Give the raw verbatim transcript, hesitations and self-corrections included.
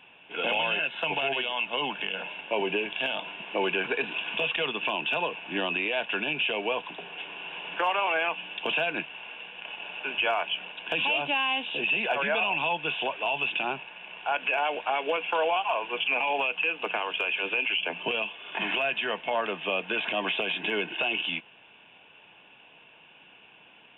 Uh, we have somebody we... on hold here. Oh, we do? Yeah. Oh, we do. Let's go to the phones. Hello. You're on the afternoon show. Welcome. What's going on, Al? What's happening? This is Josh. Hey, Josh. Hey, Josh. Hey, see, have you been on hold this all this time? I, I, I was for a while. I was listening to the whole uh, Tisba conversation. It was interesting. Well, I'm glad you're a part of uh, this conversation, too, and thank you.